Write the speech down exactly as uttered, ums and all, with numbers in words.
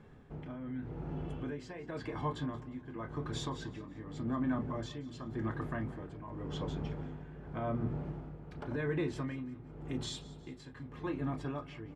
Um, but they say it does get hot enough that you could like cook a sausage on here or something. I mean, I, I assume something like a frankfurter, not a real sausage. Um, but there it is. I mean, it's it's a complete and utter luxury.